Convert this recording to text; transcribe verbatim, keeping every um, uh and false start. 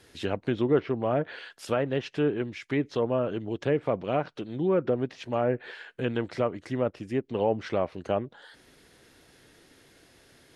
Ich habe mir sogar schon mal zwei Nächte im Spätsommer im Hotel verbracht, nur damit ich mal in einem kla- klimatisierten Raum schlafen kann.